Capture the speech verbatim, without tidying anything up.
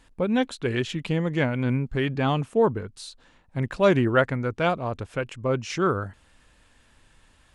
But next day she came again and paid down four bits, and Clytie reckoned that that ought to fetch Bud sure.